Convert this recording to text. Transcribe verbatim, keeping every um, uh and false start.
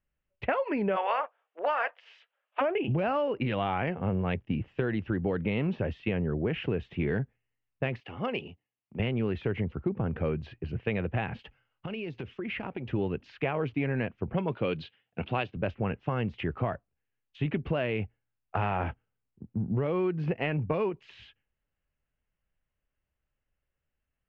Tell me, Noah, what's honey? Well, Eli, unlike the thirty-three board games I see on your wish list here, thanks to Honey, manually searching for coupon codes is a thing of the past. Honey is the free shopping tool that scours the internet for promo codes and applies the best one it finds to your cart. So you could play uh, Roads and Boats